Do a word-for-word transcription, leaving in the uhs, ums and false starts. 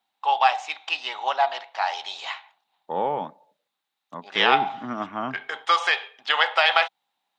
como para decir que llegó la mercadería. Oh, ok. Ajá. Entonces, yo me estaba imaginando